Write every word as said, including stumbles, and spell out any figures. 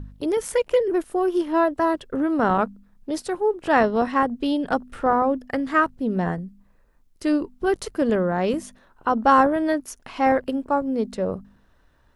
In a second before he heard that remark, Mister Hoopdriver had been a proud and happy man. To particularize, a baronet's heir incognito.